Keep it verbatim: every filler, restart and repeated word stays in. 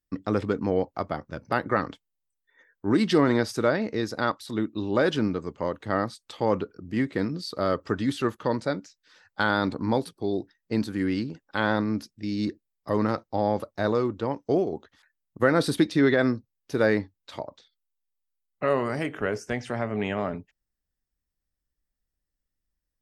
a little bit more about their background. Rejoining us today is absolute legend of the podcast, Todd Bukins, uh, producer of content and multiple interviewee and the owner of Ello dot org. Very nice to speak to you again today, Todd. Oh, hey, Chris. Thanks for having me on.